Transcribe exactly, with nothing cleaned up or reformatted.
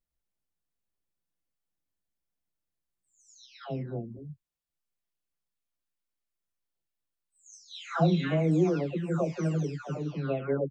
हाँ जी, हाँ जी। हाँ जी, मैं ये बोल रहा था कि जैसे आपको मैंने बड़ी स्टार्टिंग में समझा दिया